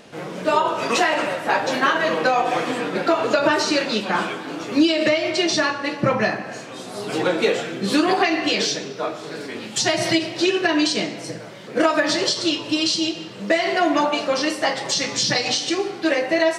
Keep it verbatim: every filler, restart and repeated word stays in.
Do czerwca, czy nawet do, do października nie będzie żadnych problemów. Z ruchem pieszym. Z ruchem pieszym. Przez tych kilka miesięcy rowerzyści i piesi będą mogli korzystać przy przejściu, które teraz